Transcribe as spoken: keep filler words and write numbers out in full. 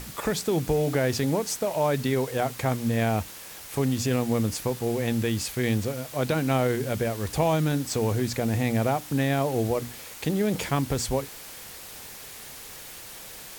crystal ball gazing, what's the ideal outcome now for New Zealand women's football and these ferns? I don't know about retirements or who's going to hang it up now or what. Can you encompass what